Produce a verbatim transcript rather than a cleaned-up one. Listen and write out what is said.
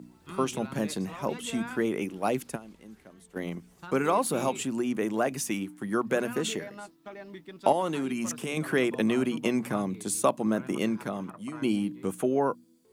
personal pension helps you create a lifetime income stream, but it also helps you leave a legacy for your beneficiaries. All annuities can create annuity income to supplement the income you need before